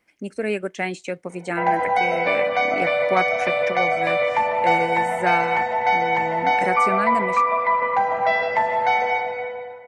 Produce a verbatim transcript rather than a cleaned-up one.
niektóre jego części odpowiedzialne, takie jak płat przedczołowy, za racjonalne myślenie.